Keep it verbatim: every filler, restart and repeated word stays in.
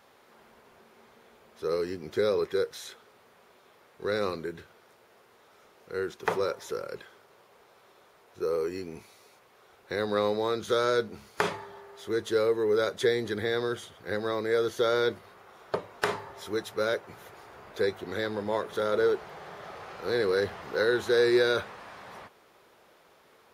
So you can tell that that's rounded. There's the flat side. So you can hammer on one side, switch over without changing hammers, hammer on the other side, switch back, take your hammer marks out of it. Anyway, there's a uh,